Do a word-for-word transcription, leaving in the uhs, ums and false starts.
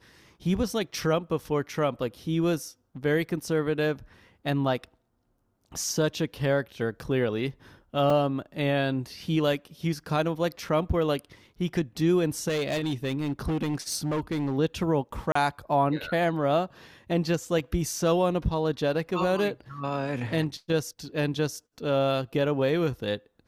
he was like Trump before Trump. Like he was very conservative and like such a character, clearly. Um, and he like, he's kind of like Trump, where like he could do and say anything, including smoking literal crack on yeah. camera, and just like be so unapologetic about oh it God. and just, and just, uh, get away with it.